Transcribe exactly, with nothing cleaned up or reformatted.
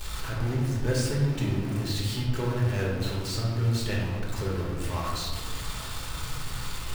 I believe the best thing to do is to keep going ahead until the sun goes down to clear up the fox.